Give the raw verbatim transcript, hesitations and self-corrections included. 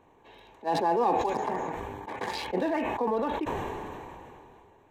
trasladó a puertas. Entonces hay como dos tipos